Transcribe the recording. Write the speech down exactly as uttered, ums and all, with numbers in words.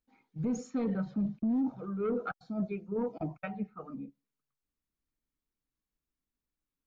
décède à son tour le à San Diego en Californie.